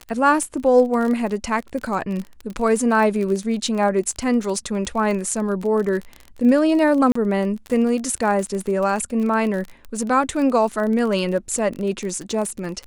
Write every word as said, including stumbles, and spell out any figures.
At last the bollworm had attacked the cotton, the poison ivy was reaching out its tendrils to entwine the summer border, the millionaire lumberman, thinly disguised as the Alaskan miner, was about to engulf our Millie and upset nature's adjustment.